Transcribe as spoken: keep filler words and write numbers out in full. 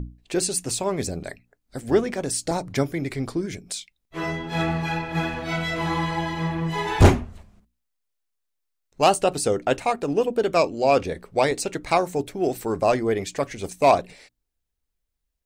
just as the song is ending. I've really got to stop jumping to conclusions. Last episode, I talked a little bit about logic, why it's such a powerful tool for evaluating structures of thought.